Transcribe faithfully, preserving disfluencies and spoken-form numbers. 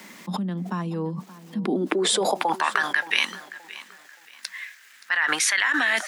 ako ng payo na buong puso ko pong tatanggapin. Maraming salamat!